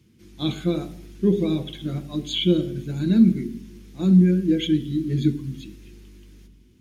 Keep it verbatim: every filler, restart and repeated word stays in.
Аха рыхәаахәҭра алҵшәа рзаанамгеит, амҩа иашагьы иазықәымҵеит.